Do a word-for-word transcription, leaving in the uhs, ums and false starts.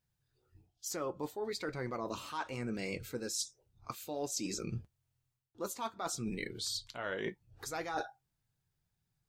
So before we start talking about all the hot anime for this uh, fall season, let's talk about some news. All right. Because I got